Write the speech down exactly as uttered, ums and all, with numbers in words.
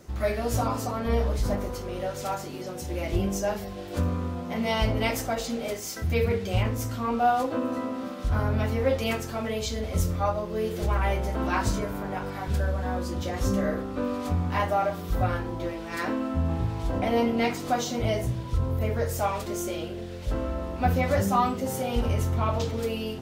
Prego sauce on it, which is like the tomato sauce that you use on spaghetti and stuff. And then the next question is favorite dance combo. Um, my favorite dance combination is probably the one I did last year for Nutcracker when I was a jester. I had a lot of fun doing that. And then the next question is favorite song to sing. My favorite song to sing is probably